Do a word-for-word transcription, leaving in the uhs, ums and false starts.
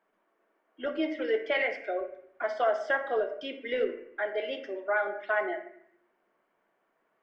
Looking through the telescope, I saw a circle of deep blue and a little round planet.